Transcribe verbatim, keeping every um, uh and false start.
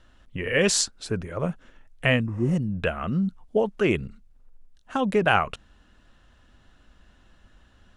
"Yes," said the other. "And when done, what then? How get out?"